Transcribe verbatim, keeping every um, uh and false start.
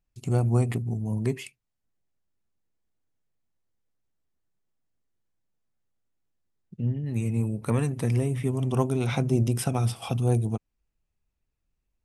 دي بقى بواجب وما واجبش. مم، يعني وكمان انت تلاقي في برضه راجل، حد يديك سبع صفحات واجب.